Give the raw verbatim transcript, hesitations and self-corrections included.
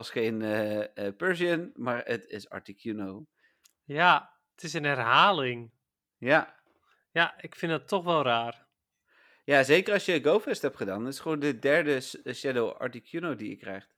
was geen uh, uh, Persian, maar het is Articuno. Ja, het is een herhaling. Ja. Ja, ik vind dat toch wel raar. Ja, zeker als je GoFest hebt gedaan. Het is gewoon de derde Shadow Articuno die je krijgt.